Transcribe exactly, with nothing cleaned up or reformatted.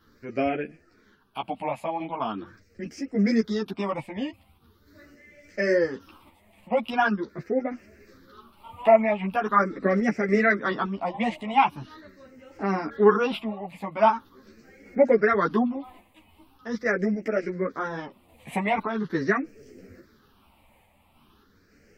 Verdade. A população angolana. vinte e cinco mil e quinhentos que eu recebi. É, vou tirando a fuga para me juntar com a, com a minha família, a, a, as minhas crianças. Ah, o resto, o que sobrar, vou comprar o adubo. Este é adubo para adubo, ah, semear com ele o feijão.